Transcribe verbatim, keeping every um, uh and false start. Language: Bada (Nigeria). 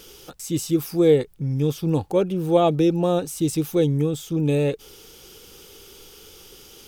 siesie nyosu no. Côte d'Ivoire be ma siesie nyonsu ne